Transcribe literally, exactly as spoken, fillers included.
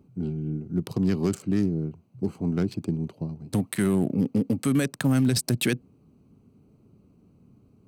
le, le premier reflet euh, au fond de l'œil, c'était nous trois. Oui. Donc euh, on, on peut mettre quand même la statuette